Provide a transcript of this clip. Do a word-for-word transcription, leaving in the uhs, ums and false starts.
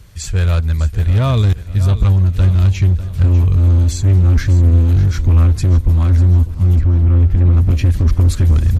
sve radne materijale i zapravo na taj način evo, svim našim školarcima pomažemo njihovim roditeljima na početku školske godine.